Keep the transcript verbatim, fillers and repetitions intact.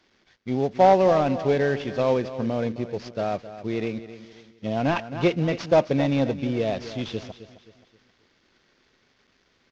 You will follow her on Twitter. She's always promoting people's stuff, tweeting. You know, not getting mixed up in any of the B S. She's just